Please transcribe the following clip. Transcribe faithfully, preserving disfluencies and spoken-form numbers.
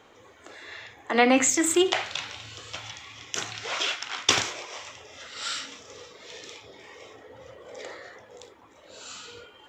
and next see